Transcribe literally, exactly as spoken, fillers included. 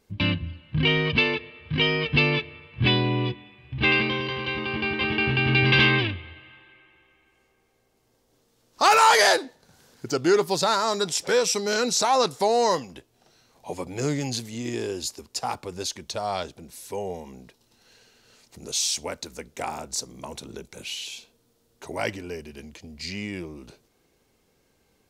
I like it! It's a beautiful sound and specimen, solid formed. Over millions of years, the top of this guitar has been formed from the sweat of the gods of Mount Olympus, coagulated and congealed